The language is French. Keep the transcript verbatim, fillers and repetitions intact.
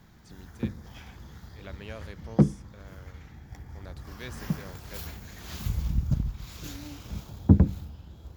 intimité. Et la meilleure réponse euh, qu'on a trouvée, c'était en fait